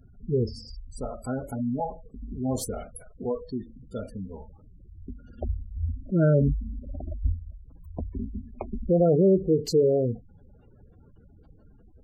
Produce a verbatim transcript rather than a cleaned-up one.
Yes. So, uh, and what was that? What did that involve? Um, when I heard that uh,